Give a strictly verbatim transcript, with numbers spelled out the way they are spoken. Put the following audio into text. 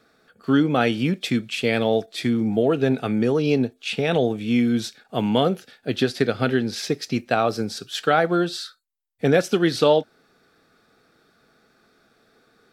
grew my YouTube channel to more than a million channel views a month. I just hit one hundred sixty thousand subscribers. And that's the result